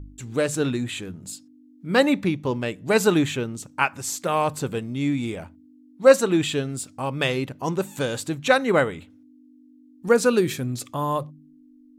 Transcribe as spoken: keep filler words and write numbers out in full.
Resolutions. Many people make resolutions at the start of a new year. Resolutions are made on the first of January. Resolutions are